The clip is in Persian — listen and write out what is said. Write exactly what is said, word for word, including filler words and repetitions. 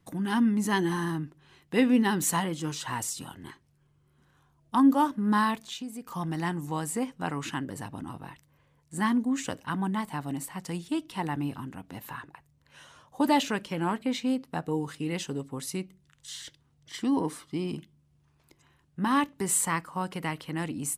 خونم میزنم ببینم سر جاش هست یا نه. آنگاه مرد چیزی کاملا واضح و روشن به زبان آورد. زن گوش داد اما نتوانست حتی یک کلمه آن را بفهمد. خودش را کنار کشید و به او خیره شد و پرسید چی گفتی؟ مرد به سگ‌ها که در کنار ایست